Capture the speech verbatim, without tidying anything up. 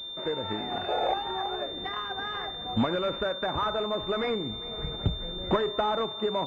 रहे। मजलिस इत्तेहाद अल मुस्लिमीन कोई तारुफ की